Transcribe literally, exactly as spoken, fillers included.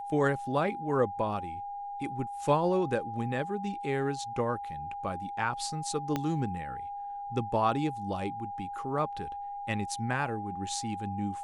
For if light were a body, it would follow that whenever the air is darkened by the absence of the luminary, the body of light would be corrupted, and its matter would receive a new